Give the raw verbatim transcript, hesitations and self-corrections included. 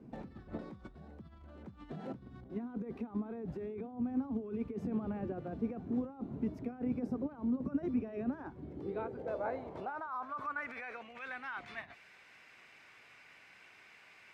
यहाँ देखे हमारे जयगांव में ना होली कैसे मनाया जाता है, ठीक है। पूरा पिचकारी के सब हम लोग को नहीं भिगाएगा ना, भिगा सकता है भाई ना ना, हम लोग को नहीं भिगाएगा, मोबाइल है ना हाथ में।